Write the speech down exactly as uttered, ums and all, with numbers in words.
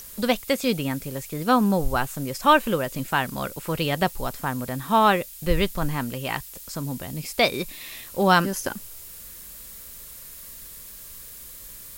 Då väcktes ju idén till att skriva om Moa som just har förlorat sin farmor och få reda på att farmodern har burit på en hemlighet som hon börjar nysta i. Och, just det.